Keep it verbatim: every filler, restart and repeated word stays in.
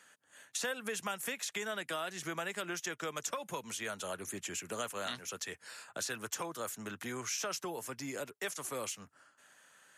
Selv hvis man fik skinnerne gratis, vil man ikke have lyst til at køre med tog på dem, siger han til Radio fireogtyve syv. Der refererer han jo så til, at selve togdriften vil blive så stor, fordi at efterførselen